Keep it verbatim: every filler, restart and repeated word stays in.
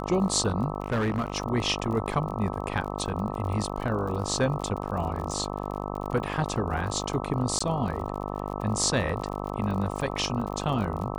Johnson very much wished to accompany the captain in his perilous enterprise, but Hatteras took him aside and said, in an affectionate tone,